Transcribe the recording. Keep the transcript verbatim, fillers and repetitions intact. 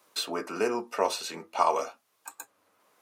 with little processing power.